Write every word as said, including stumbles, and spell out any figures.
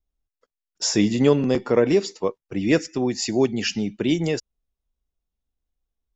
Соединенное Королевство приветствует сегодняшние прения